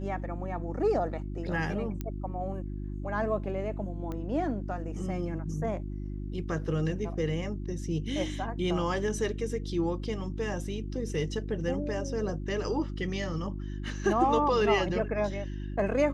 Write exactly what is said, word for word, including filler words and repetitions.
pero muy aburrido el vestido. Claro. Tiene que ser como un, un algo que le dé como un movimiento al diseño, mm. no sé. Y patrones diferentes, y, y no vaya a ser que se equivoque en un pedacito y se eche a perder un pedazo de la tela. Uf, qué miedo, ¿no? No, no podría no, yo. Yo creo que el riesgo